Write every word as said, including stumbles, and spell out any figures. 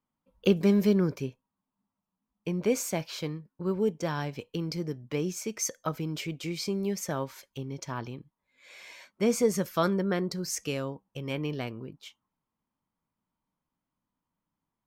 e benvenuti. In this section, we would dive into the basics of introducing yourself in Italian. This is a fundamental skill in any language.